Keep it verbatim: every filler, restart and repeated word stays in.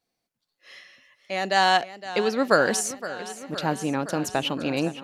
And uh, it was reverse, which has, you know, its own special meaning.